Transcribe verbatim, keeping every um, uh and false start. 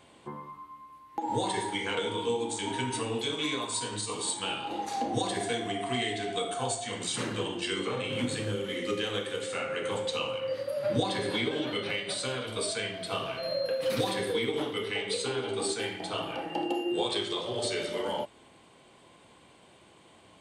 What if we had overlords who controlled only our sense of smell? What if they recreated the costumes from Don Giovanni using only the delicate fabric of time? What if we all became sad at the same time? What if we all became sad at the same time? What if the horses were off?